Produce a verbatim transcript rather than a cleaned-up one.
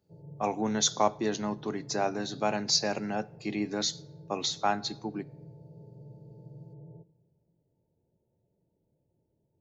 Algunes còpies no autoritzades varen ser-ne adquirides pels fans i publicades.